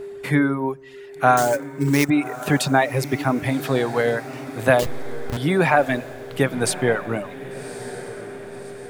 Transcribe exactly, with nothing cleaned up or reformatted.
who uh, maybe through tonight has become painfully aware that you haven't given the Spirit room.